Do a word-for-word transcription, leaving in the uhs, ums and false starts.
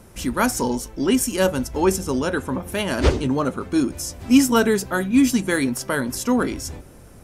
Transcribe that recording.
She wrestles, Lacey Evans always has a letter from a fan in one of her boots. These letters are usually very inspiring stories,